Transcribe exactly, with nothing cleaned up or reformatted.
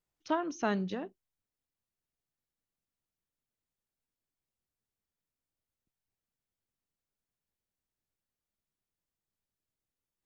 Tutar mı sence?